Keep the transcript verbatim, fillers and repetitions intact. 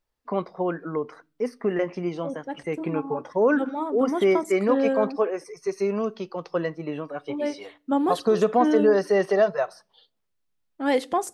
contrôle l'autre? Est-ce que l'intelligence artificielle qui nous Exactement. contrôle Bah, moi, ou bah, moi, je c'est pense c'est nous qui que contrôle c'est c'est nous qui contrôle l'intelligence ouais. artificielle? Bah, moi, Parce je que pense je pense que c'est que le c'est c'est l'inverse. ouais, je pense